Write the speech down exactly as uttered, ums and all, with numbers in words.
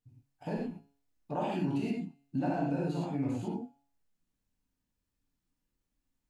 حلو. راح البوتيك، لقى الباب يا صاحبي مفتوح.